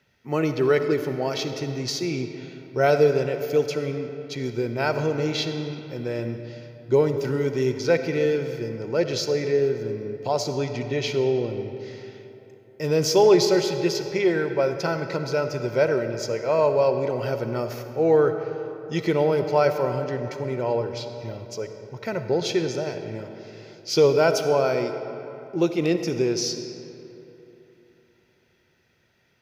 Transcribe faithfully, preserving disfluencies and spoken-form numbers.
money directly from Washington, D C, rather than it filtering to the Navajo Nation and then going through the executive and the legislative and possibly judicial, and and then slowly starts to disappear. By the time it comes down to the veteran, it's like, oh, well, we don't have enough. Or you can only apply for one hundred twenty dollars. You know, it's like, what kind of bullshit is that? You know, so that's why looking into this,